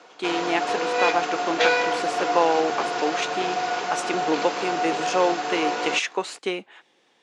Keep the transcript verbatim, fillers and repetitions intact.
nějak se dostáváš do kontaktu se sebou a s pouští a s tím hlubokým vyvřou ty těžkosti